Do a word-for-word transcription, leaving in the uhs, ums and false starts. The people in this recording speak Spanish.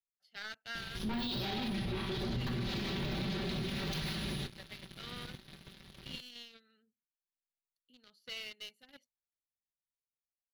bachata y de reggaetón y, y no sé, de esas